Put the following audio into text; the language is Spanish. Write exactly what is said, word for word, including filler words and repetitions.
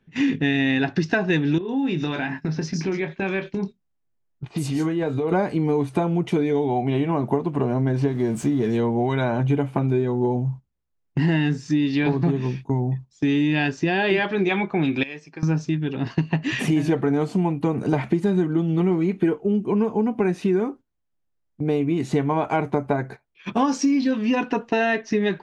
Eh, las pistas de Blue y Dora. No sé si lo llegaste a ver tú. Sí, sí, yo veía a Dora y me gustaba mucho Diego Go. Mira, yo no me acuerdo, pero mi mamá me decía que sí, que Diego Go era, yo era fan de Diego Go. Sí, yo. Oh, Diego Go. Sí, hacía, ya aprendíamos como inglés y cosas así, pero. Sí, sí, aprendimos un montón. Las pistas de Blue no lo vi, pero un, uno, uno parecido, maybe, se llamaba Art Attack. Oh, sí, yo vi Art Attack, sí me